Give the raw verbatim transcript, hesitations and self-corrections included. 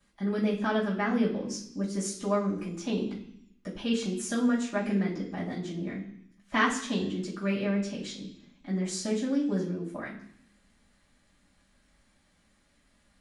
And when they thought of the valuables which this storeroom contained, the patience so much recommended by the engineer fast changed into great irritation, and there certainly was room for it.